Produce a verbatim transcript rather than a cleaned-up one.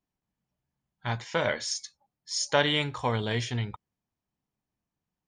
At first, studying correlation in